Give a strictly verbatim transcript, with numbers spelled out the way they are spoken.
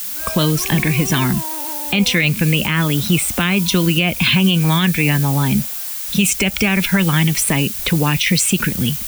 close under his arm. Entering from the alley, he spied Juliet hanging laundry on the line. He stepped out of her line of sight to watch her secretly